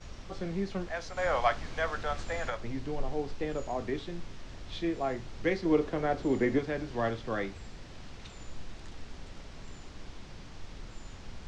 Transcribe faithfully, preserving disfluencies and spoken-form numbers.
And he's from S N L, like he's never done stand-up, and he's doing a whole stand-up audition shit. Like basically what it's come out to, they just had this writer strike.